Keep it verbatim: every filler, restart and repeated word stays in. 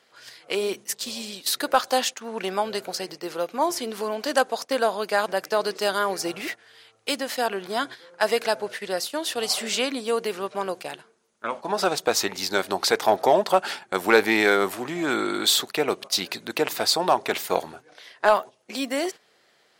Et ce, qui, ce que partagent tous les membres des conseils de développement, c'est une volonté d'apporter leur regard d'acteurs de terrain aux élus et de faire le lien avec la population sur les sujets liés au développement local. Alors comment ça va se passer le dix-neuf ? Donc cette rencontre, vous l'avez euh, voulu euh, sous quelle optique ? De quelle façon ? Dans quelle forme ? Alors l'idée,